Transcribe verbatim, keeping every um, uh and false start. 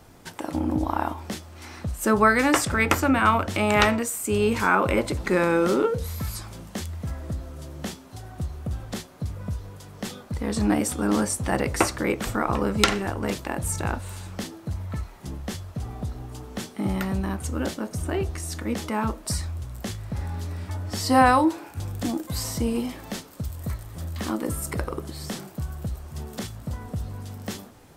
that one a while. So we're gonna scrape some out and see how it goes. There's a nice little aesthetic scrape for all of you that like that stuff. And that's what it looks like, scraped out. So, let's see how this goes.